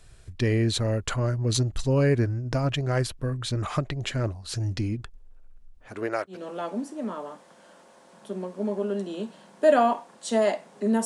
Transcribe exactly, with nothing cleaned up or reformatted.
For days our time was employed in dodging icebergs and hunting channels, indeed. Had we not... Là, come si chiamava? Insomma, come quello lì. Però c'è una